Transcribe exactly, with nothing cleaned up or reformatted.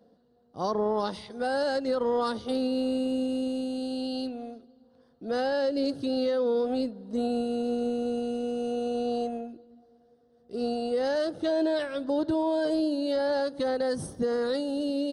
الرحمن الرحيم مالك يوم الدين إياك نعبد وإياك نستعين